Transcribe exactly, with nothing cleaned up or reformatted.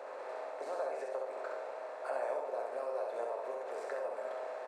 It's not an easy topic, and I hope that now that you have approved this government